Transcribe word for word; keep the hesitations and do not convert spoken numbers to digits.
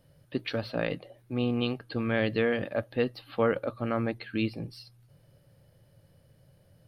Pitricide, meaning to murder a pit for economic reasons.